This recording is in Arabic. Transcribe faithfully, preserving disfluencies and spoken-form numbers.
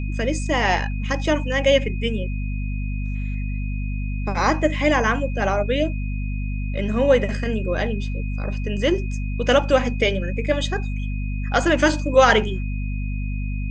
فلسه محدش يعرف ان انا جايه في الدنيا. فقعدت اتحايل على عمو بتاع العربيه ان هو يدخلني جوه، قال لي مش هينفع. رحت نزلت وطلبت واحد تاني، ما انا كده كده مش هدخل اصلا، ما ينفعش ادخل جوه على رجلي.